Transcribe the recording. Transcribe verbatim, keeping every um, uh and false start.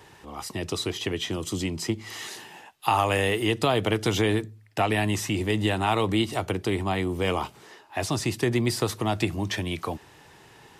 Vlastne to sú ešte väčšinou cudzinci. Ale je to aj preto, že Taliani si ich vedia narobiť a preto ich majú veľa. A ja som si vtedy myslel skôr na tých mučeníkov.